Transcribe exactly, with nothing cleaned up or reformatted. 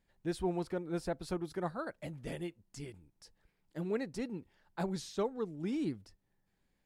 This one was going to, this episode was going to hurt. And then it didn't. And when it didn't, I was so relieved